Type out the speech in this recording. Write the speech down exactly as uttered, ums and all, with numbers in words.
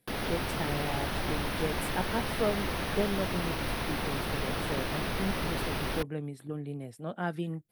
get tired, they get apart from them not being able to do things for themselves. I think most of the problem is loneliness, not having